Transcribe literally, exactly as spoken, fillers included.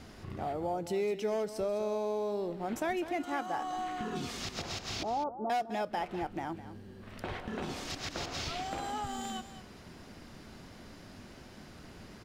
I want to eat your soul. I'm sorry you can't have that. Oh, nope, nope, backing up now.